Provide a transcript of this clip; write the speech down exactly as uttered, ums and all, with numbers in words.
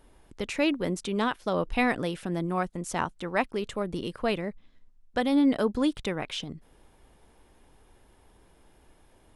The trade winds do not flow apparently from the north and south directly toward the equator, but in an oblique direction.